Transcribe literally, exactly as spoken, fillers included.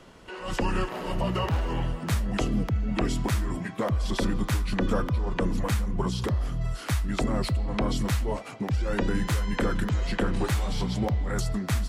Сосредоточен, как Джордан в момент броска. Не знаю, что на нас нашло, но вся эта игра никак иначе, как борьба со злом. Rest in peace,